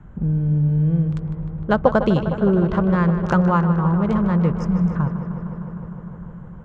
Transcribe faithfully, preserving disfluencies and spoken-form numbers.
อืมแล้วปกติคือทำงานกลางวันเนาะไม่ได้ทำงานดึกใช่ไหมคะ